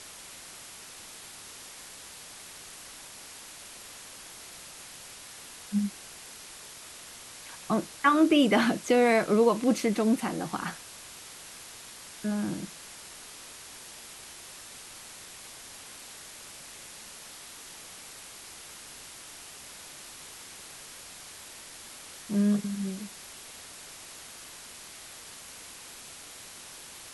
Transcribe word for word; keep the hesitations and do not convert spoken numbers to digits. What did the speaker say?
嗯，当地的就是如果不吃中餐的话，嗯，嗯。